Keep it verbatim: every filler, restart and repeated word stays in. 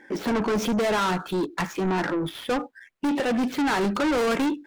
sono considerati, assieme al rosso, i tradizionali colori